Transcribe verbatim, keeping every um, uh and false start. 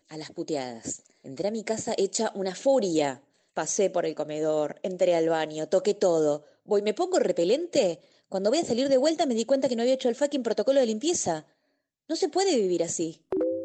a las puteadas. Entré a mi casa hecha una furia. Pasé por el comedor, entré al baño, toqué todo. Voy, me pongo repelente. Cuando voy a salir de vuelta me di cuenta que no había hecho el fucking protocolo de limpieza. No se puede vivir así.